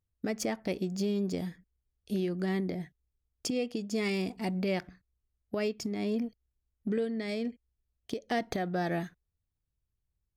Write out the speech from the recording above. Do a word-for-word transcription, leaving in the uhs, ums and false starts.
macakke i Jinja i Uganda tye ki jange adek White Nile, Blue Nile ki Atabara.